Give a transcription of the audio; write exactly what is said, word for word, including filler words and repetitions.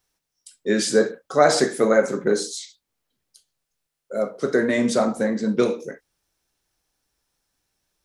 is that classic philanthropists uh, put their names on things and built things.